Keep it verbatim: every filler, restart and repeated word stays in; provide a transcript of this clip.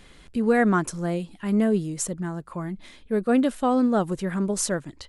"Beware, Montalais, I know you," said Malicorne. "You are going to fall in love with your humble servant."